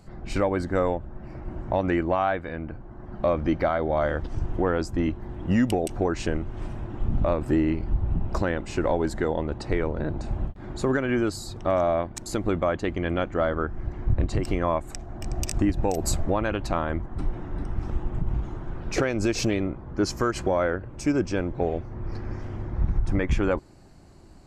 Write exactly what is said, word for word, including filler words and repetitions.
You should always go on the live end of the guy wire, whereas the U-bolt portion of the clamp should always go on the tail end. So we're going to do this uh, simply by taking a nut driver and taking off these bolts one at a time, transitioning this first wire to the gen pole to make sure that